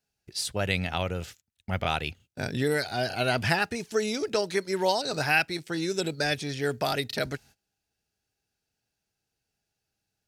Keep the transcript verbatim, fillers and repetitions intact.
sweating out of my body. Uh, you're, I, and I'm happy for you. Don't get me wrong. I'm happy for you that it matches your body temperature.